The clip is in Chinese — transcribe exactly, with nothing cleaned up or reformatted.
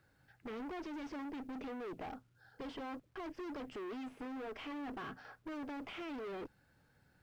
难怪这些兄弟不听你的，就说快做个主意思，我开了吧，弄到太远。